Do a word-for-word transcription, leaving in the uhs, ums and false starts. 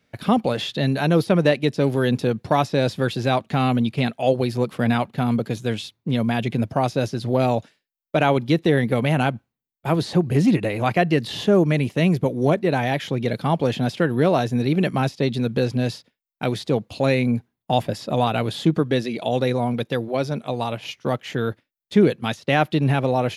accomplished. And I know some of that gets over into process versus outcome, and you can't always look for an outcome because there's, you know, magic in the process as well. But I would get there and go, man, I I was so busy today. Like I did so many things, but what did I actually get accomplished? And I started realizing that even at my stage in the business, I was still playing Office a lot. I was super busy all day long, but there wasn't a lot of structure to it. My staff didn't have a lot of